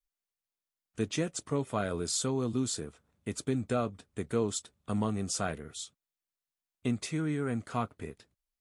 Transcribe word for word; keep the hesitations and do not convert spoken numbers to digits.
The jet's profile is so elusive, it's been dubbed the Ghost among insiders. Interior and cockpit.